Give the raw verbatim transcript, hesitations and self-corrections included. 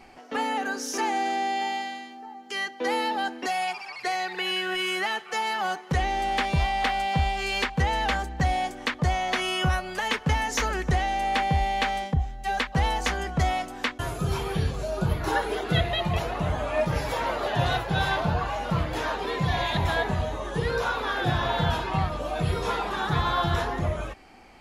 Pero sé que te boté, de mi vida te boté. Y te boté, te di banda y te solté. Yo te solté.